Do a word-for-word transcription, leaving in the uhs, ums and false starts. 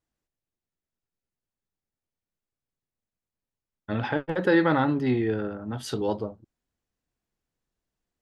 أنا الحقيقة تقريبا عندي آه، نفس الوضع.